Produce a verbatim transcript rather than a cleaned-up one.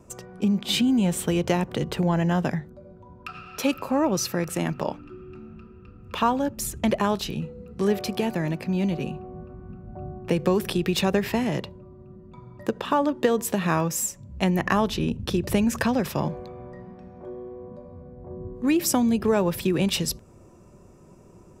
ingeniously adapted to one another. Take corals, for example. Polyps and algae live together in a community. They both keep each other fed. The polyp builds the house, and the algae keep things colorful. Reefs only grow a few inches